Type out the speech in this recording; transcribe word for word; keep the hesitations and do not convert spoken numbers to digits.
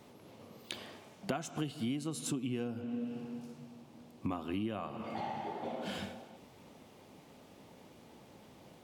Da spricht Jesus zu ihr: Maria.